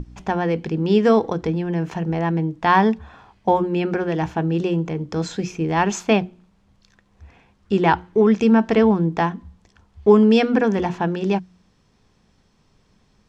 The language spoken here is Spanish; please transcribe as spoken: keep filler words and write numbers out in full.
estaba deprimido o tenía una enfermedad mental o un miembro de la familia intentó suicidarse. Y la última pregunta, ¿un miembro de la familia